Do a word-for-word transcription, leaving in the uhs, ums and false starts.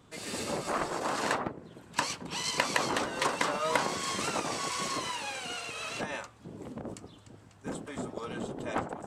Now, this piece of wood is attached with